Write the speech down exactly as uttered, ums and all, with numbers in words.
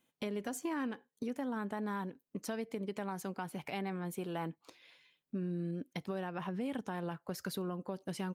Eli tosiaan jutellaan tänään, sovittiin, että jutellaan sun kanssa ehkä enemmän silleen, että voidaan vähän vertailla, koska sulla on tosiaan